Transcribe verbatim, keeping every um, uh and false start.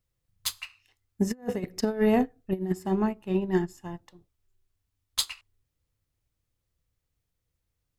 Ziwa Victoria lina samaki aina ya sato.